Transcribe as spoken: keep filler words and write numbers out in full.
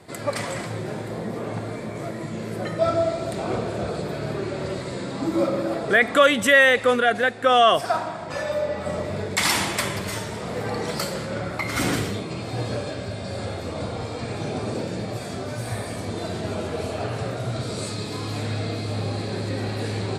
Lekko idzie, Konrad, lekko!